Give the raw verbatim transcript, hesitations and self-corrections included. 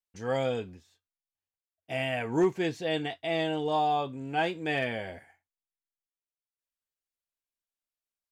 drugs, and Rufus and the Analog Nightmare.